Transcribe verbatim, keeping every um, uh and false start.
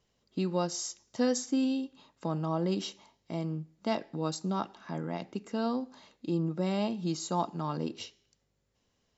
He was thirsty for knowledge, and that was not heretical in where he sought knowledge.